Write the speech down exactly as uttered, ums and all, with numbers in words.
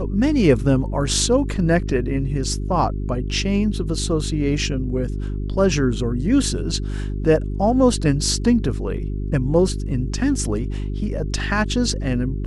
But many of them are so connected in his thought by chains of association with pleasures or uses that almost instinctively and most intensely he attaches an